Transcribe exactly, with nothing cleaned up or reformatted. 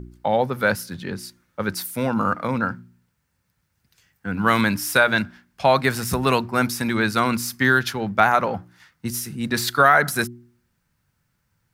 all the vestiges of its former owner. In Romans seven, Paul gives us a little glimpse into his own spiritual battle. He's, he describes this